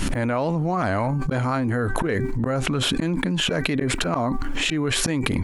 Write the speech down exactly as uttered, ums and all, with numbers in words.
And all the while, behind her quick, breathless, inconsecutive talk, she was thinking.